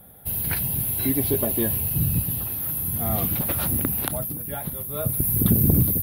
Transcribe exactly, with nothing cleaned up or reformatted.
You can sit back there. Um, watching the jack goes up.